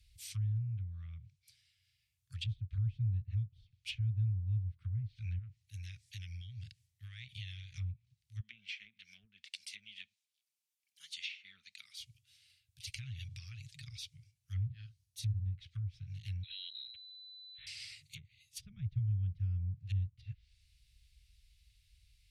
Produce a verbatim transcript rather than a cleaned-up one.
friend or a, or just a person that helps show them the love of Christ in their in that in a moment, right? You know, like we're being shaped and molded to continue to not just share the gospel, but to kind of embody the gospel, right? Yeah. To the next person. And it, somebody told me one time that